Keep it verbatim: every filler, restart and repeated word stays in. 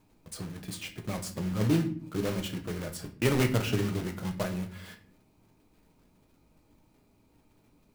в две тысячи пятнадцатом году, когда начали появляться первые каршеринговые компании.